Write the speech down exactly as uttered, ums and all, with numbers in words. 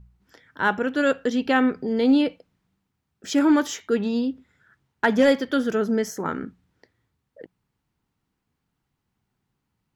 A proto říkám, není všeho moc škodí a dělejte to s rozmyslem.